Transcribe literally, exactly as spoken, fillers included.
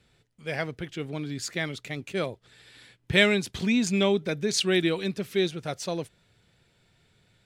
They have a picture of one of these scanners, can kill. Parents, please note that this radio interferes with Hatzalah.